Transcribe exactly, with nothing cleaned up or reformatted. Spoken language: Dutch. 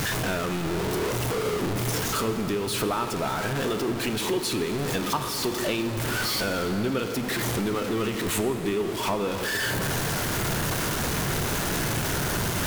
um, grotendeels verlaten waren. En dat de Oekraïners plotseling een acht tot één uh, numeriek, numeriek voordeel hadden